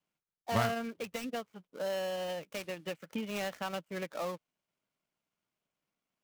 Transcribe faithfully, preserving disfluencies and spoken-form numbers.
Maar... Um, ik denk dat het... Uh, kijk, de, de verkiezingen gaan natuurlijk over...